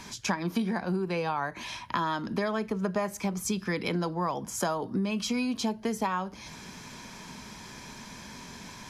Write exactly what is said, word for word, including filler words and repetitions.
try and figure out who they are. Um, they're like the best kept secret in the world. So make sure you check this out.